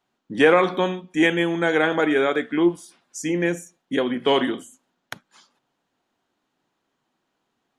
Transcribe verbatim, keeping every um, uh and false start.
Geraldton tiene una gran variedad de clubs, cines y auditorios.